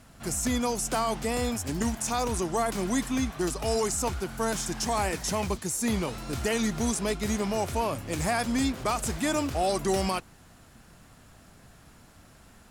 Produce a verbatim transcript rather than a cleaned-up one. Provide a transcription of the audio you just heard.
Casino-style games and new titles arriving weekly, there's always something fresh to try at Chumba Casino. The daily boosts make it even more fun. And have me about to get them all during my